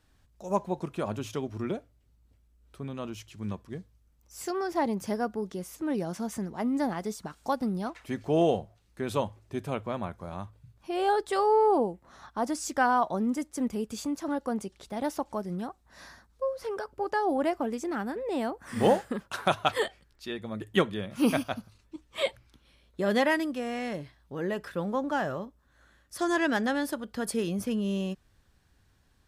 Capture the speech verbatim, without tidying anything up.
꼬박꼬박 그렇게 아저씨라고 부를래? 듣는 아저씨 기분 나쁘게? 스무 살인 제가 보기에 스물여섯은 완전 아저씨 맞거든요. 됐고, 그래서 데이트할 거야 말 거야? 해야죠. 아저씨가 언제쯤 데이트 신청할 건지 기다렸었거든요. 뭐 생각보다 오래 걸리진 않았네요. 뭐? 찔끔하게 여기에. 연애라는 게 원래 그런 건가요? 선아를 만나면서부터 제 인생이